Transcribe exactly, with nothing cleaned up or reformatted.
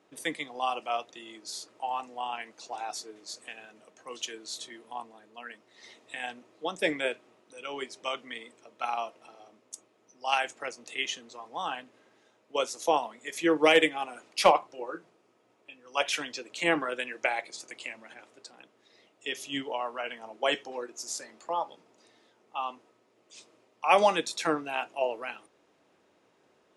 I'm thinking a lot about these online classes and approaches to online learning. And one thing that, that always bugged me about um, live presentations online was the following. If you're writing on a chalkboard and you're lecturing to the camera, then your back is to the camera half the time. If you are writing on a whiteboard, it's the same problem. Um, I wanted to turn that all around.